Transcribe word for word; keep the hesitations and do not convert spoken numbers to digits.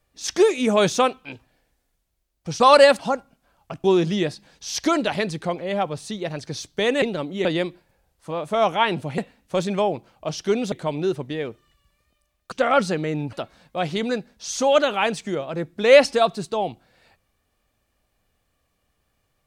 sky i horisonten. På slået efter hånd, og brød Elias, skynd dig hen til kong Ahab og sig, at han skal spænde Indram i hjem, for, før regnen for, for sin vogn, og skynde sig at komme ned fra bjerget. Størrelse med en der var himlen sorte regnskyer, og det blæste op til storm.